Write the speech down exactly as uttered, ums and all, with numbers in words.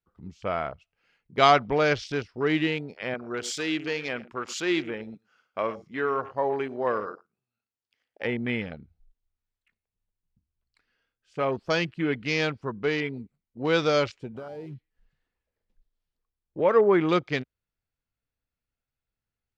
circumcised. God bless this reading and receiving and perceiving of your holy word. Amen. So thank you again for being with us today. What are we looking at?